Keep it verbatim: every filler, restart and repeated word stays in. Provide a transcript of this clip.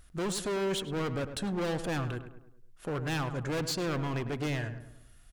Those fears were but too well founded, for now the dread ceremony began.